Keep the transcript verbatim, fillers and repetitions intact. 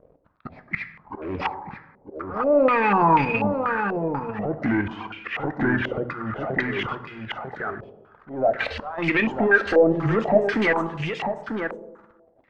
Wie gesagt, ein Gewinnspiel und wir testen jetzt, wir testen jetzt.